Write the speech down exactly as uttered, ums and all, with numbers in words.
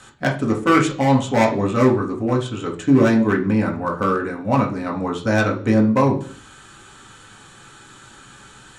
After the first onslaught was over, the voices of two angry men were heard, and one of them was that of Ben Bowman.